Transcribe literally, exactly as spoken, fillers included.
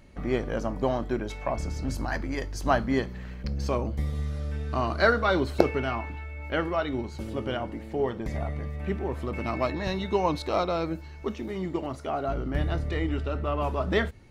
Be it as I'm going through this process. This might be it. This might be it. So uh, everybody was flipping out. Everybody was flipping out before this happened. People were flipping out like, man, you going skydiving? What you mean you going skydiving, man? That's dangerous. That blah blah blah. They're